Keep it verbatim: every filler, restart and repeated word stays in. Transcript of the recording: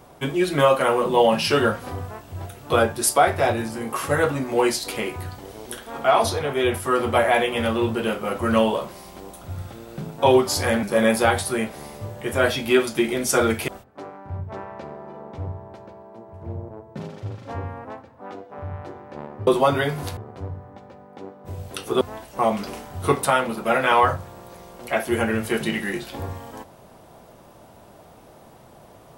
Didn't use milk and I went low on sugar, but despite that, it is an incredibly moist cake. I also innovated further by adding in a little bit of uh, granola, oats, and then it's actually it actually gives the inside of the cake. I was wondering, for the um, cook time was about an hour at three hundred fifty degrees.